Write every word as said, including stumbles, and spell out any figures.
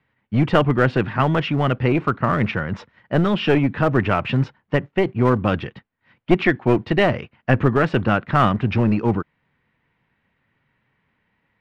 You tell Progressive how much you want to pay for car insurance, and they'll show you coverage options that fit your budget. Get your quote today at progressive dot com to join the over